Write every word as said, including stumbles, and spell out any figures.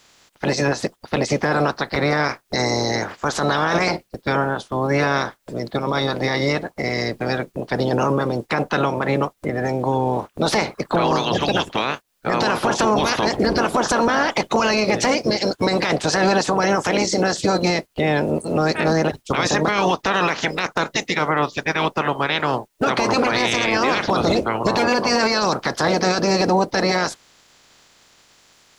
felicitar, felicitar a nuestras queridas eh, Fuerzas Navales, que tuvieron su día, el veintiuno de mayo, el día de ayer. Eh, primero, un cariño enorme, me encantan los marinos y le tengo, no sé, es como... Cada uno con su gusto, ¿eh? Dentro de la Fuerza Armada, dentro de la Fuerza Armada es como la que, ¿cachai? Me, me engancho. O sea, yo hubiera sido un marino feliz y no he sido que, que no, no diera hecho. A mí siempre me gustaron las gimnastas artísticas, pero si a ti te gustan los marinos... No, es que a ti me gusta ser aviador. Yo te veo a ti de aviador, ¿cachai? Yo te veo a ti de que te gustaría